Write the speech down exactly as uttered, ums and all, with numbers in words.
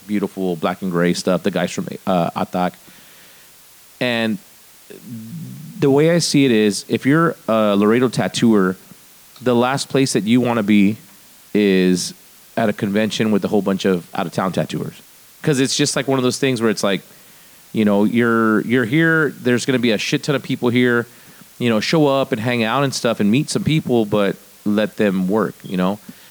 beautiful black and gray stuff. The guys from uh, Attack. And the way I see it is, if you're a Laredo tattooer, the last place that you want to be is at a convention with a whole bunch of out-of-town tattooers. Because it's just like one of those things where it's like, you know, you're you're here, there's going to be a shit ton of people here, you know, show up and hang out and stuff and meet some people, but let them work, you know.